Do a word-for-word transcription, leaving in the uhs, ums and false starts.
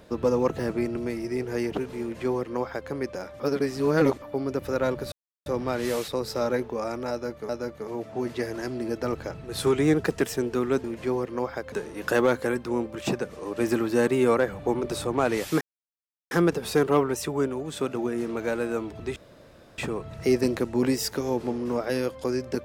Qodobada warka habeenimo idiin haya Radio Jowharna waxaa ka mid ah Ra'iisul Wasaaraha Xukuumadda Federaalka Soomaaliya oo soo saaray go'aano adag adag oo ku wajahan amniga dalka. Mas'uuliyiin ka tirsan dawladda Jowharna waxaa ka qaybaha kala duwan bulshada oo Ra'iisul Wasaarihii hore Xukuumadda Soomaaliya Maxamed Xuseen Roble si weyn ugu soo dhaweeyay magaalada Muqdisho. Ciidanka booliiska oo mamnuucay qodida